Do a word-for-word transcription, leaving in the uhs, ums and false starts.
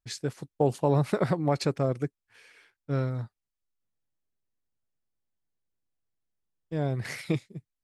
işte futbol falan maç atardık. Ee, Yani